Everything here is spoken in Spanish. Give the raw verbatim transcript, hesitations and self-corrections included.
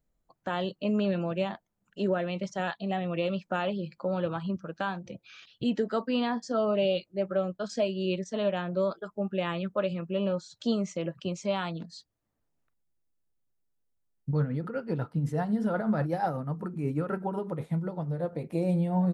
tal en mi memoria, igualmente está en la memoria de mis padres y es como lo más importante. ¿Y tú qué opinas sobre de pronto seguir celebrando los cumpleaños, por ejemplo, en los quince los quince años? Bueno, yo creo que los quince años habrán variado, ¿no? Porque yo recuerdo, por ejemplo, cuando era pequeño